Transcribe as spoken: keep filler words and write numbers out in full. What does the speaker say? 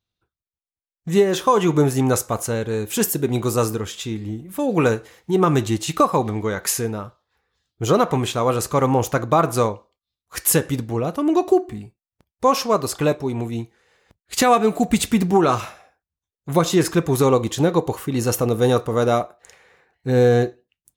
Wiesz, chodziłbym z nim na spacery, wszyscy by mi go zazdrościli. W ogóle nie mamy dzieci, kochałbym go jak syna. Żona pomyślała, że skoro mąż tak bardzo chce pitbulla, to mu go kupi. Poszła do sklepu i mówi: chciałabym kupić pitbulla. Właściciel sklepu zoologicznego po chwili zastanowienia odpowiada: yy,